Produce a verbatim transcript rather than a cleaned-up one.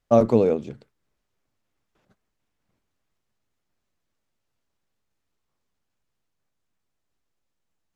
Daha kolay olacak.